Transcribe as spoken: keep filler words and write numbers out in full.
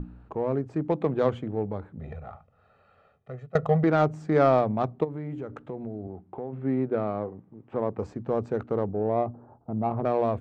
koalícii, potom v ďalších voľbách vyhrá. Takže tá kombinácia Matovič a k tomu COVID a celá tá situácia, ktorá bola, nahrala